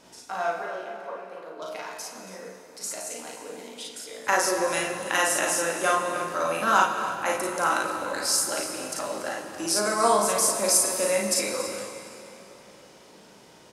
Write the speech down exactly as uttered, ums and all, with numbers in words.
a really important thing to look at when you're discussing like women in Shakespeare. As a woman, as, as a young woman growing up, I did not, of course, like being told that these are the roles I'm supposed to fit into.